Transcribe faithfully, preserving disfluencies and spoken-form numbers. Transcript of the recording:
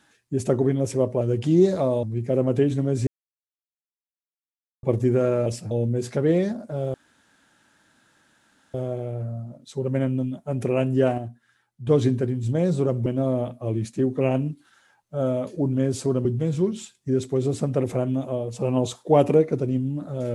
i està cobrint la seva plana. Aquí, el, vull dir que ara mateix només hi ha a partir del mes que ve, eh, eh, segurament en, entraran ja dos interins més durant a, a l'estiu, que seran eh, un mes sobre vuit mesos, i després seran els quatre que tenim eh,